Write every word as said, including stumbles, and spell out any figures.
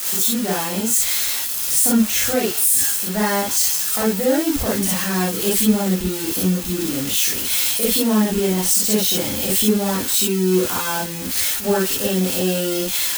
teach you guys some traits that are very important to have if you want to be in the beauty industry, if you want to be an esthetician, if you want to um, work in a